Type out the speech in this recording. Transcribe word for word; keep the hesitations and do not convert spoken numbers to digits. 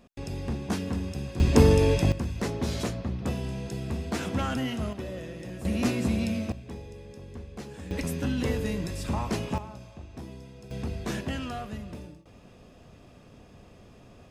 Running away is easy. It's the living that's hard.